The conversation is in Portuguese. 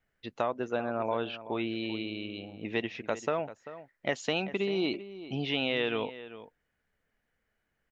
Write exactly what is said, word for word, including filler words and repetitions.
digital, design analógico e, e verificação, é sempre engenheiro